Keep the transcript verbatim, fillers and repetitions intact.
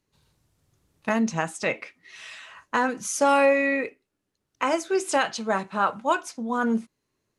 Fantastic. Um, so as we start to wrap up, what's one